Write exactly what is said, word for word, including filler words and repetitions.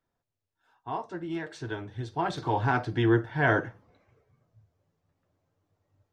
After the accident, his bicycle had to be repaired.